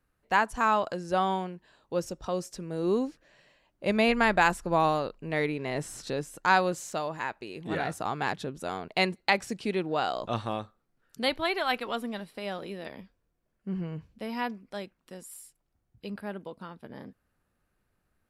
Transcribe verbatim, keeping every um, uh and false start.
That's how a zone was supposed to move. It made my basketball nerdiness just, I was so happy when yeah. I saw matchup zone and executed well. Uh-huh. They played it like it wasn't going to fail either. Mm-hmm. They had like this incredible confidence.